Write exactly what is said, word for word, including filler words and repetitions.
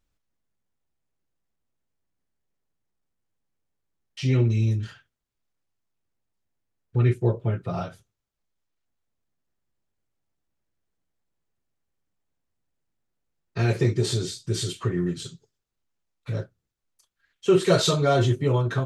Geomean. twenty-four point five. And I think this is this is pretty reasonable. Okay. So it's got some guys you feel uncomfortable.